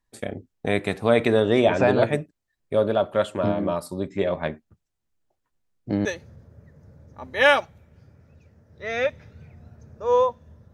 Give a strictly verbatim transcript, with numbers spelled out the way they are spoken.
فعلا هي كانت هواية كده غية عند وفعلا. الواحد، يقعد يلعب كراش مع مم. مع صديق ليه أو حاجة. مم. Ambiente! Um, dois,